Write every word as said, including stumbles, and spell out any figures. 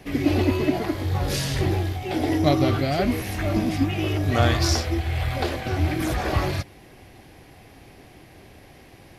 Babagan. Nice.